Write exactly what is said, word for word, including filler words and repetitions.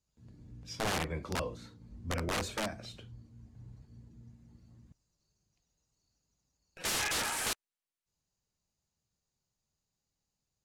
It's not even close, but it was fast.